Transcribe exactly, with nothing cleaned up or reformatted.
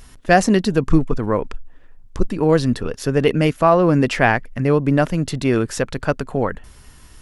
Fasten it to the poop with a rope. Put the oars into it so that it may follow in the track, and there will be nothing to do except to cut the cord.